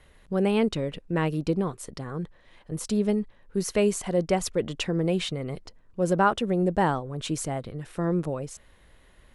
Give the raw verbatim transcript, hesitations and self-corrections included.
When they entered, Maggie did not sit down, and Stephen, whose face had a desperate determination in it, was about to ring the bell when she said in a firm voice,